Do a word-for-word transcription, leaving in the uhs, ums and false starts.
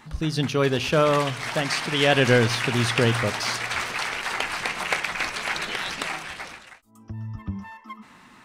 Please enjoy the show. Thanks to the editors for these great books.